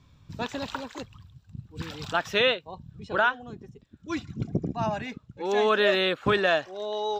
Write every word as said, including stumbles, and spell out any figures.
লাগছে লাগছে লাগছে লাগছে ওড়া মনে হইতেছে ওই বাবা রে ওরে রে ফইলা ও